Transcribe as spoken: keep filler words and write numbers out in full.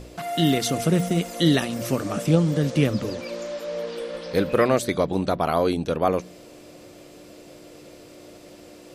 les ofrece la información del tiempo. El pronóstico apunta para hoy intervalos